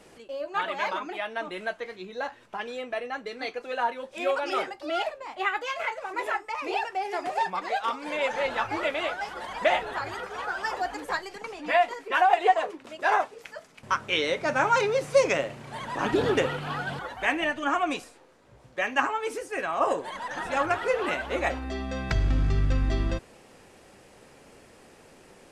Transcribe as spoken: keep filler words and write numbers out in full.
ඒ උනාට මම කියන්නම් දෙන්නත් එක ගිහිල්ලා තනියෙන් බැරි නම් දෙන්න එකතු වෙලා හරි ඔක් කියව ගන්නවා. මේ එහාට යන්න හරිද මම සද්ද මෙහෙම බේන මගේ අම්මේ මේ යකුනේ මේ මේ මම පොතේ සල්ලි දුන්නේ මේ යනවා එළියට යනවා. ආ ඒක තමයි මිස් එක. වඩින්න. බැන්නේ නැතුනහම මිස්. බැන්දහම මිස් වෙනවා. ඔව්. සියවුලක් වෙන්නේ නැහැ. ඒකයි.